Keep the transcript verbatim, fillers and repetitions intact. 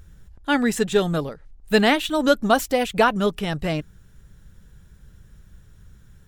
I'm Risa Jill Miller. The National Milk Mustache Got Milk campaign